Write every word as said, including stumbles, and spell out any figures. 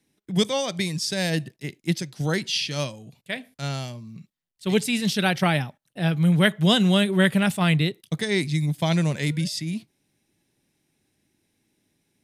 with all that being said, it, it's a great show. Okay. Um. So which season should I try out? I mean, where one, where, where can I find it? Okay, you can find it on A B C.